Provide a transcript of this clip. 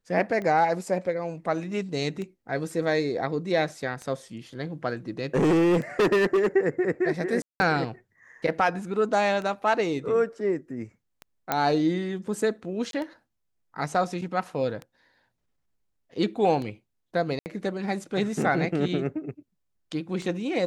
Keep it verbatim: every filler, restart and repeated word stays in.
Você vai pegar, aí você vai pegar um palito de dente, aí você vai arrodear assim a salsicha, né? Com palito de dente. Preste atenção, que é pra desgrudar ela da parede. Ô, gente. Aí você puxa a salsicha pra fora e come também, né? Que também não vai desperdiçar, né? Que, que custa dinheiro